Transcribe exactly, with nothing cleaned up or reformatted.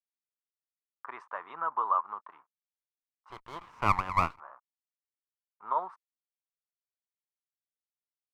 Крестовина была внутри. Теперь самое важное. Нолл